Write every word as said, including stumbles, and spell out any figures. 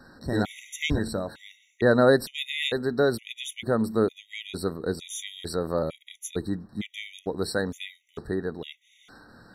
Can't yourself. Yeah, no, it's it, it does it becomes the of as of uh like you, you the same repeatedly.